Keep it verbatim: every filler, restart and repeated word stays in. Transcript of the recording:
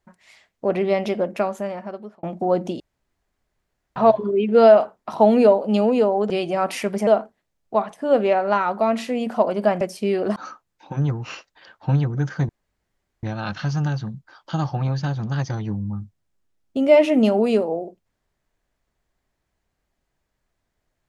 我这边这个照三年它的不同锅底，然后有一个红油牛油就已经要吃不下了，哇，特别辣，我光吃一口就感觉去了。红油，红油的特别辣，它是那种它的红油是那种辣椒油吗？应该是牛油。